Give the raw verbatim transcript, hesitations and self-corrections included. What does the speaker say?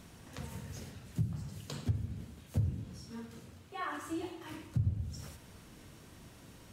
Yeah, see, I